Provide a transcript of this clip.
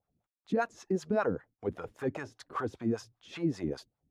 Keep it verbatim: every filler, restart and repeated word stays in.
Jets is better with the thickest, crispiest, cheesiest,